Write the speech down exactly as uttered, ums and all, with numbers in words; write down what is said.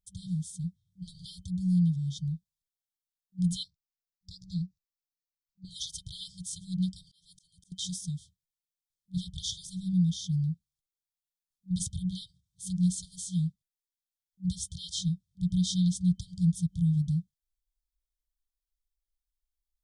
Старался, но мне это было неважно. Где? Когда? Можете приехать сегодня ко мне в одиннадцать часов. Я пришлю за вами машину. Без проблем, согласилась я. До встречи, попрощались на том конце провода.